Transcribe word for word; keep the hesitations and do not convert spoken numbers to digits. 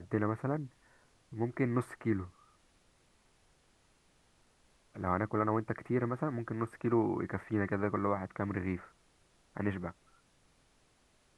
اديله مثلا ممكن نص كيلو. لو هناكل انا وانت كتير مثلا ممكن نص كيلو يكفينا كده، كل واحد كام رغيف هنشبع.